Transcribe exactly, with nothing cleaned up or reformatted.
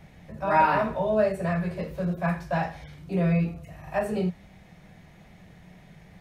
Right. I'm always an advocate for the fact that, you know, as an